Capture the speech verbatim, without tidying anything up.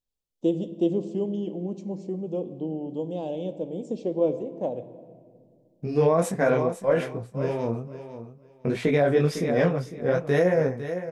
Teve, teve o filme, o último filme do, do, do Homem-Aranha também, você chegou a ver, cara? Nossa, cara, lógico. No, quando eu cheguei a ver no cinema, eu até